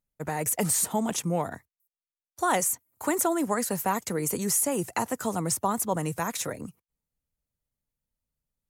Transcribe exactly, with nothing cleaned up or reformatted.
bags, and so much more. Plus, Quince only works with factories that use safe, ethical, and responsible manufacturing.